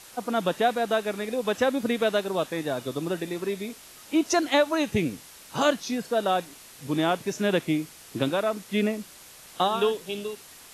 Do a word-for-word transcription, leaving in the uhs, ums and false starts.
अपना बच्चा पैदा करने के लिए, वो बच्चा भी फ्री पैदा करवाते हैं जाके, तो मतलब डिलीवरी भी, ईच एंड एवरीथिंग, हर चीज का इलाज बुनियाद किसने रखी? गंगाराम जी ने। हिंदू